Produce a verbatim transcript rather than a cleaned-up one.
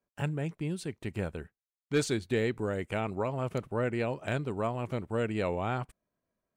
and make music together. This is Daybreak on Relevant Radio and the Relevant Radio app.